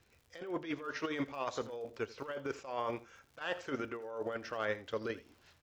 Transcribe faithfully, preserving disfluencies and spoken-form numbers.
and it would be virtually impossible to thread the thong back through the door when trying to leave.